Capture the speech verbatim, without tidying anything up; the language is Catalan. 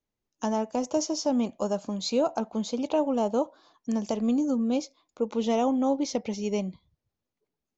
En el cas de cessament o defunció, el Consell Regulador, en el termini d'un mes, proposarà un nou vicepresident.